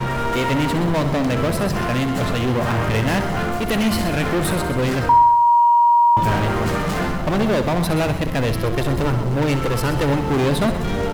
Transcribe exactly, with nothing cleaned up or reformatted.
Eh, tenéis un montón de cosas que también os ayudo a entrenar y tenéis recursos que podéis hacer. Como digo, vamos a hablar acerca de esto, que es un tema muy interesante, muy curioso.